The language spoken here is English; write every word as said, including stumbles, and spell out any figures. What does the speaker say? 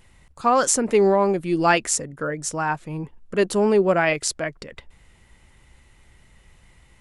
"Call it something wrong if you like," said Griggs, laughing, "but it's only what I expected."